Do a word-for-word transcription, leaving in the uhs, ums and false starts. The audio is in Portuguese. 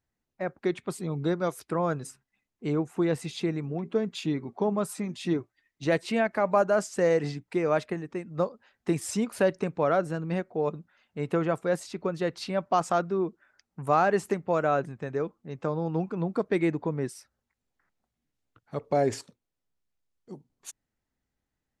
É porque, tipo assim, o Game of Thrones, eu fui assistir ele muito antigo. Como assim, antigo? Já tinha acabado a série, porque eu acho que ele tem, não- tem cinco, sete temporadas, né? Não me recordo. Então eu já fui assistir quando já tinha passado várias temporadas, entendeu? Então não- nunca, nunca peguei do começo. Rapaz,